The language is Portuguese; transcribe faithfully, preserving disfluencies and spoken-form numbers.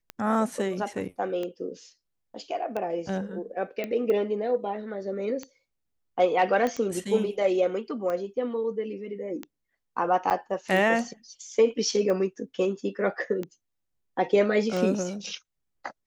Ah, Os sei, sei. apartamentos. Acho que era Brás. Aham. É porque é bem grande, né? O bairro, mais ou menos. Aí, agora sim, de Sim. comida aí é muito bom. A gente amou o delivery daí. A batata frita É? se- sempre chega muito quente e crocante. Aqui é mais difícil. Aham.